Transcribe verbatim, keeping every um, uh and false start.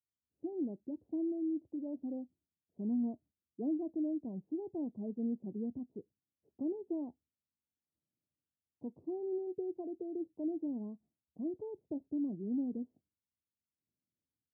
せんろっぴゃくさんねんに築城され、その後、よんひゃくねんかん姿を変えずにそびえ立つ彦根城。国宝に認定されている彦根城は観光地としても有名です。